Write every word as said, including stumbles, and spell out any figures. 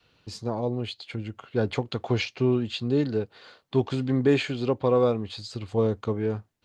Kesinlikle almıştı çocuk. Yani çok da koştuğu için değil de dokuz bin beş yüz lira para vermişiz sırf o ayakkabıya.